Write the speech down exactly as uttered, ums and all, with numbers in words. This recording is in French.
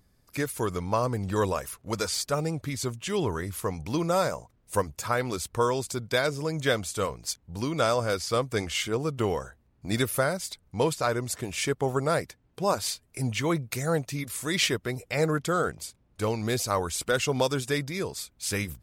Gift for the mom in your life with a stunning piece of jewelry from Blue Nile. From timeless pearls to dazzling gemstones, Blue Nile has something she'll adore. Need it fast? Most items can ship overnight. Plus, enjoy guaranteed free shipping and returns. Don't miss our special Mother's Day deals. Save